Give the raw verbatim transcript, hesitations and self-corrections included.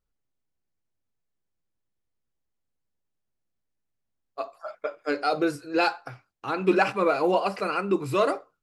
آه، ف- ف- آه، بس لا، عنده اللحمه بقى، هو اصلا عنده جزاره